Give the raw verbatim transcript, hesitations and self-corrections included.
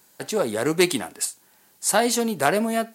たちはやるべきなんです。最初に誰もやっ